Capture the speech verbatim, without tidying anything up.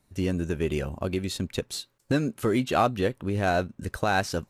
at the end of the video. I'll give you some tips. Then for each object, we have the class of